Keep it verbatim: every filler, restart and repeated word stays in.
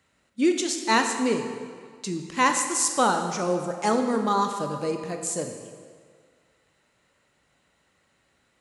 You just asked me to pass the sponge over Elmer Moffat of Apex City.